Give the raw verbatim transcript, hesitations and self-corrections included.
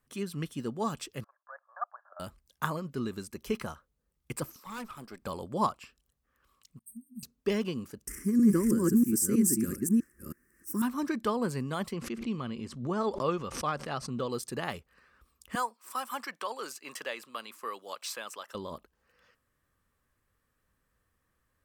gives Mickey the watch and breaking up with her, Alan delivers the kicker. It's a five hundred dollars watch. He's begging for ten dollars a few seasons ago, isn't he? five hundred dollars in nineteen fifty money is well over five thousand dollars today. Hell, five hundred dollars in today's money for a watch sounds like a lot.